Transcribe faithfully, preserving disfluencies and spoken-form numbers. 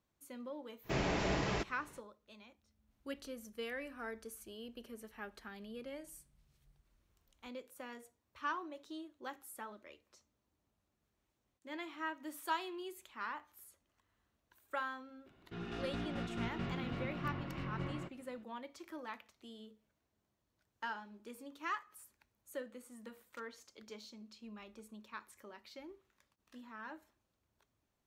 symbol with a castle in it, which is very hard to see because of how tiny it is. And it says, "Pal Mickey, let's celebrate." Then I have the Siamese cats from Lady and the Tramp, and I'm very happy to have these because I wanted to collect the um, Disney cats. So this is the first addition to my Disney cats collection. We have